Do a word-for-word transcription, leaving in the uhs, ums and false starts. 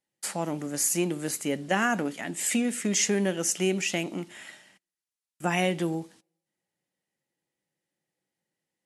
Herausforderung. Du wirst sehen, du wirst dir dadurch ein viel, viel schöneres Leben schenken, weil du